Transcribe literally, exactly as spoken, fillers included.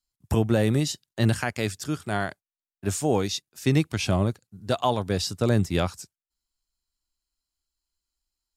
probleem is, en dan ga ik even terug naar The Voice, vind ik persoonlijk de allerbeste talentenjacht